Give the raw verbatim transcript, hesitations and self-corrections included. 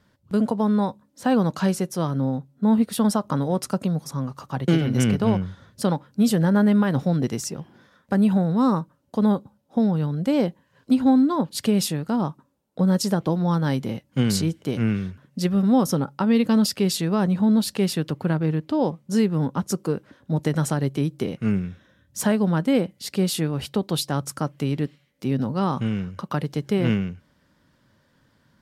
文庫本の最後の解説はあのノンフィクション作家の大塚きむ子さんが書かれてるんですけど、うんうんうん、そのにじゅうななねんまえの本でですよ。やっぱ日本はこの本を読んで日本の死刑囚が同じだと思わないでほしいって、うんうん、自分もそのアメリカの死刑囚は日本の死刑囚と比べると随分熱くもてなされていて、うん、最後まで死刑囚を人として扱っているっていうのが書かれてて、うんうん